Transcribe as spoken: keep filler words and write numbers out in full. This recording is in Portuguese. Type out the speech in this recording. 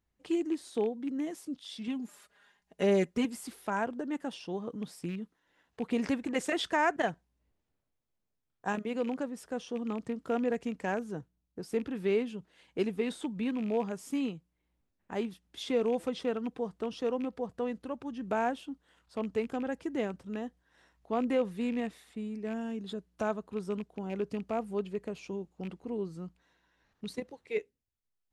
que ele soube, né, sentir, um f- é, teve esse faro da minha cachorra no cio, porque ele teve que descer a escada. Amiga, eu nunca vi esse cachorro, não. Tenho câmera aqui em casa. Eu sempre vejo. Ele veio subir no morro assim, aí cheirou, foi cheirando o portão, cheirou meu portão, entrou por debaixo, só não tem câmera aqui dentro, né? Quando eu vi minha filha, ah, ele já estava cruzando com ela. Eu tenho pavor de ver cachorro quando cruza. Não sei por quê.